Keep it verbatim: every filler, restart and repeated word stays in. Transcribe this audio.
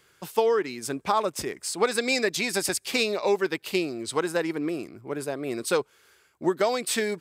authorities and politics. What does it mean that Jesus is king over the kings? What does that even mean? What does that mean? And so we're going to